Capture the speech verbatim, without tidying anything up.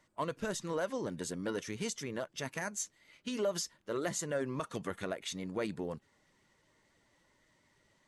On a personal level, and as a military history nut, Jack adds, he loves the lesser-known Muckleborough collection in Weybourne.